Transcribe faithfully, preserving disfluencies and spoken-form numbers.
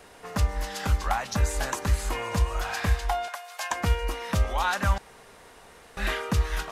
right just as before. Why don't